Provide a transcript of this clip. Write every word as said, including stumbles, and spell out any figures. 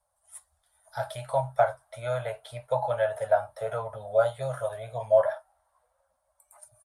Aquí compartió el equipo con el delantero uruguayo Rodrigo Mora.